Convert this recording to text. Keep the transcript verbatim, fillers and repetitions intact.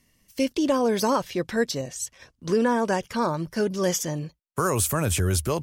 fifty dollars off your purchase. Blue Nile dot com, code LISTEN. Burrow's furniture is built